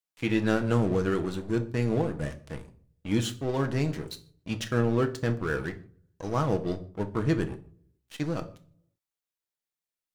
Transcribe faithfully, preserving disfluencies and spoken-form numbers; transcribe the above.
She did not know whether it was a good thing or a bad thing, useful or dangerous, eternal or temporary, allowable or prohibited. She loved.